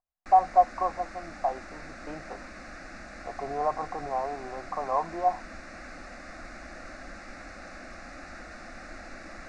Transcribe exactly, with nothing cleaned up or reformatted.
tantas cosas en países distintos. He tenido la oportunidad de vivir en Colombia,